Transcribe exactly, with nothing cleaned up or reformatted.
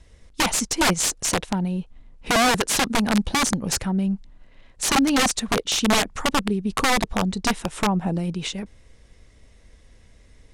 "Yes, it is," said Fanny, who knew that something unpleasant was coming, something as to which she might probably be called upon to differ from her ladyship.